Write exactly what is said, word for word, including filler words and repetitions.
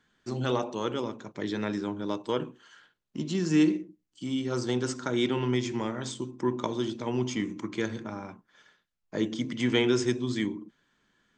um relatório, ela é capaz de analisar um relatório e dizer que as vendas caíram no mês de março por causa de tal motivo, porque a, a, a equipe de vendas reduziu.